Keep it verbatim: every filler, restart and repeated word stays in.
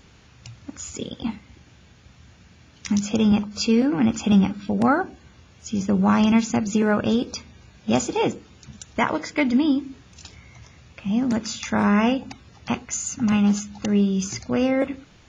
let's see. It's hitting at two and it's hitting at four. Let's use the y-intercept zero, eight. Yes, it is. That looks good to me. Okay, let's try x minus three squared